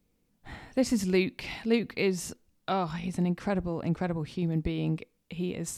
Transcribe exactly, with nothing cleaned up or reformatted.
This is Luke. Luke is, oh, he's an incredible, incredible human being. He is